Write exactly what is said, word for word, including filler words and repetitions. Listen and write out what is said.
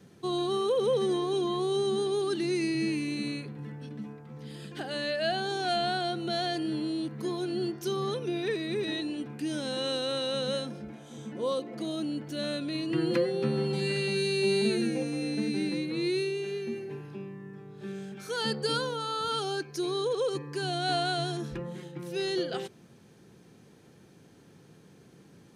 خدعتك في الحب